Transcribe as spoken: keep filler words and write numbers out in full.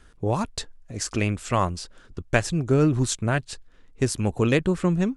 "What?" exclaimed Franz. "The peasant girl who snatched his Mocoletto from him?"